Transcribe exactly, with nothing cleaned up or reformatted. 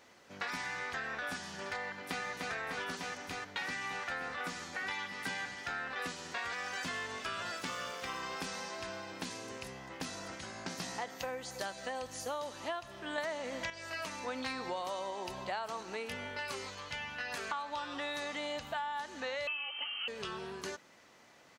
At first I felt so helpless when you walked out on me. I wondered if I'd made